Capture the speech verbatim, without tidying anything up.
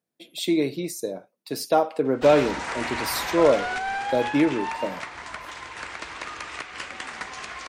Shigehisa to stop the rebellion and to destroy the Biru clan.